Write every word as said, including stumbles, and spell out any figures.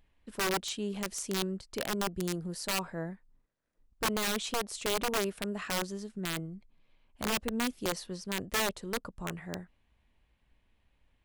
for would she have seemed to any being who saw her? But now she had strayed away from the houses of men, and Epimetheus was not there to look upon her.